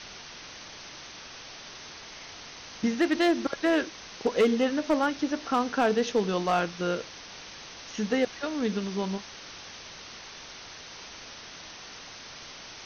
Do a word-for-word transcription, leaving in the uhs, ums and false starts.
Bizde bir de böyle ellerini falan kesip kan kardeş oluyorlardı. Siz de yapıyor muydunuz onu?